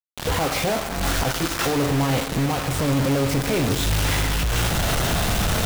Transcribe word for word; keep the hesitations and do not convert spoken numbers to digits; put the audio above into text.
pouch here, I keep all of my microphone related cables.